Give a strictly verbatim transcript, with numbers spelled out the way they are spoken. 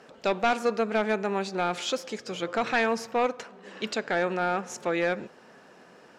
To bardzo dobra wiadomość dla wszystkich, którzy kochają sport i czekają na swoje